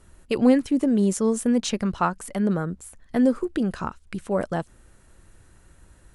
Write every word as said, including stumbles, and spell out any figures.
It went through the measles and the chickenpox and the mumps and the whooping cough before it left